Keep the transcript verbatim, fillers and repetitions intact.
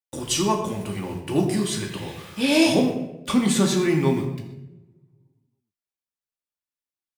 中学校の時の同級生と本当に久しぶりに飲むって。